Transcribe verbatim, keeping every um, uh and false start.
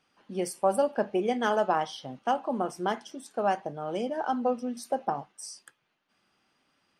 I es posa el capell en ala baixa, tal com els matxos que baten a l'era amb els ulls tapats.